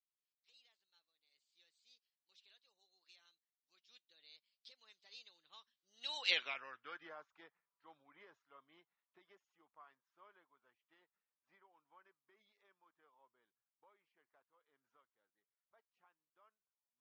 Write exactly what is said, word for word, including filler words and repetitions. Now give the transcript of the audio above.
غیر از موانع سیاسی مشکلات حقوقی هم وجود داره که مهمترین اونها نوع قراردادی هست که جمهوری اسلامی طی سی و پنج سال گذشته زیر عنوان بیع متقابل با این شرکت‌ها امضا کرده و چندان